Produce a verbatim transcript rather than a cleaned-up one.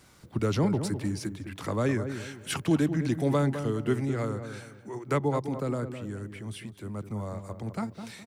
beaucoup d'agents, donc c'était, c'était du travail, euh, surtout au début de les convaincre euh, de venir euh, d'abord à Pontala, puis, euh, puis ensuite euh, maintenant à, à Panta.